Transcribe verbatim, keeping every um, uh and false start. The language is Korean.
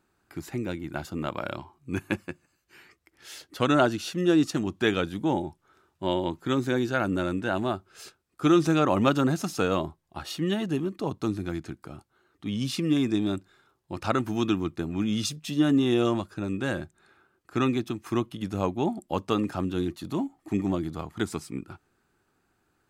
그 생각이 나셨나 봐요. 네. 저는 아직 십 년이 채 못 돼가지고 어, 그런 생각이 잘 안 나는데 아마 그런 생각을 얼마 전에 했었어요. 아, 십 년이 되면 또 어떤 생각이 들까? 또 이십 년이 되면 어, 다른 부부들 볼 때 우리 이십 주년이에요 막 하는데 그런 게 좀 부럽기도 하고 어떤 감정일지도 궁금하기도 하고 그랬었습니다.